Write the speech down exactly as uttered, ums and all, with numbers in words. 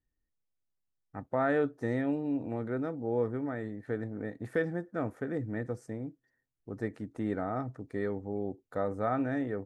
Rapaz, eu tenho um- uma grana boa, viu? Mas infelizmente, infelizmente não, felizmente assim, vou ter que tirar, porque eu vou casar, né? E eu